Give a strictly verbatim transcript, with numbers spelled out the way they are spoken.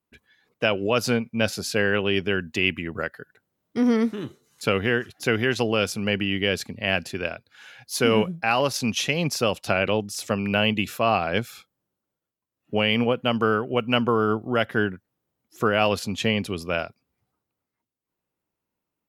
that wasn't necessarily their debut record. Mm-hmm. Hmm. So here, so here's a list, and maybe you guys can add to that. So mm-hmm. Alice in Chains self-titled from ninety-five. Wayne, what number? What number record for Alice in Chains was that?